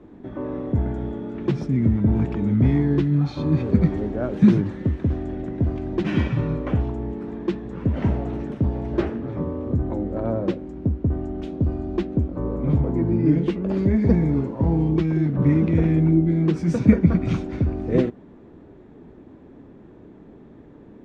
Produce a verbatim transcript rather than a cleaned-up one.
This nigga gonna look in the mirror and shit. Yeah, they got to. Oh God. Motherfucker, these man. All that big ass New Balance.